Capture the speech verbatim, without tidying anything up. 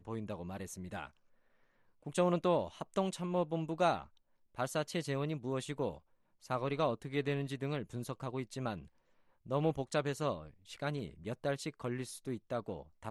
보인다고 말했습니다. 국정원은 또 합동참모본부가 발사체 재원이 무엇이고 사거리가 어떻게 되는지 등을 분석하고 있지만 너무 복잡해서 시간이 몇 달씩 걸릴 수도 있다고